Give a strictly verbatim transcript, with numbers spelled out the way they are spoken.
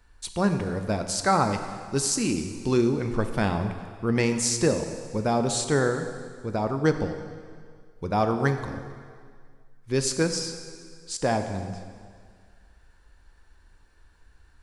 Splendor of that sky, the sea, blue and profound, remains still, without a stir, without a ripple, without a wrinkle. Viscous, stagnant.